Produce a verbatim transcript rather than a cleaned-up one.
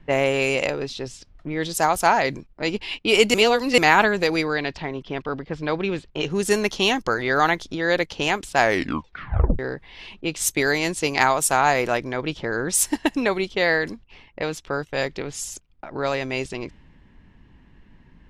day, it was just we were just outside. Like it didn't matter that we were in a tiny camper because nobody was who's in the camper. You're on a you're at a campsite. You're experiencing outside. Like nobody cares. Nobody cared. It was perfect. It was really amazing.